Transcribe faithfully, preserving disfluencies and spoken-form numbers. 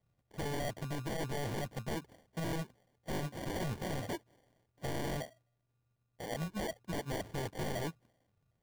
turned out to be very, very hard to beat. Um, and, uh, uh, not, not my forte,